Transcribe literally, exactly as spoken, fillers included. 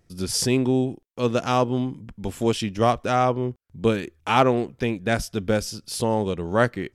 the single of the album before she dropped the album, but I don't think that's the best song of the record.